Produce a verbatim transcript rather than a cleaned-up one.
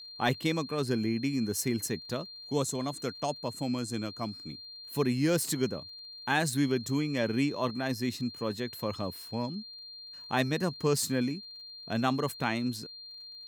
I came across a lady in the sales sector who was one of the top performers in her company. For years together, as we were doing a reorganization project for her firm, I met her personally a number of times